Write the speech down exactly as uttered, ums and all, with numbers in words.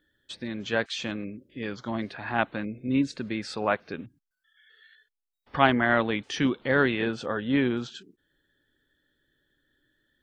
the injection is going to happen needs to be selected. Primarily two areas are used.